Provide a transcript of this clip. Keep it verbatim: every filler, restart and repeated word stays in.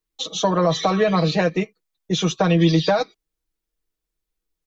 sobre l'estalvi energètic i sostenibilitat